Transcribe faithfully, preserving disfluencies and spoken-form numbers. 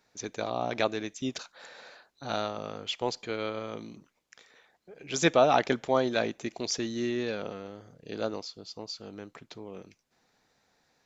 et cetera, garder les titres. Euh, je pense que je sais pas à quel point il a été conseillé, euh, et là dans ce sens, euh, même plutôt, euh,